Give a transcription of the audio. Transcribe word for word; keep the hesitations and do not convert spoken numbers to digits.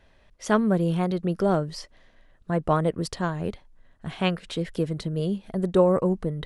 Somebody handed me gloves. My bonnet was tied, a handkerchief given to me, and the door opened.